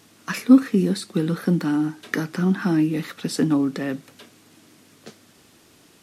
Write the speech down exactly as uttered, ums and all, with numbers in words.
Allwch chi, os gwelwch yn dda, gadarnhau eich presenoldeb.